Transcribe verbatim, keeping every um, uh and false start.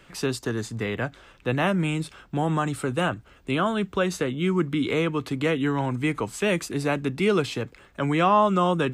access to this data, then that means more money for them. The only place that you would be able to get your own vehicle fixed is at the dealership, and we all know that